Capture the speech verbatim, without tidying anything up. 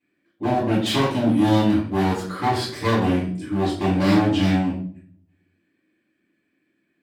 We will be checking in with Chris Kelly, who has been managing